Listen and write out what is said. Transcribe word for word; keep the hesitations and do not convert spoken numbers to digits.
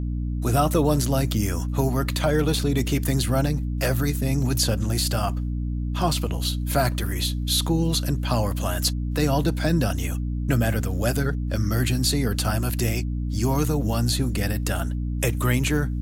Without the ones like you, who work tirelessly to keep things running, everything would suddenly stop. Hospitals, factories, schools, and power plants, they all depend on you. No matter the weather, emergency, or time of day, you're the ones who get it done. At Grainger,